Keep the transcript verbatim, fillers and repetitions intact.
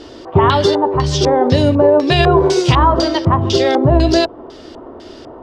Cows in the pasture, moo, moo, moo. Cows in the pasture, moo, moo.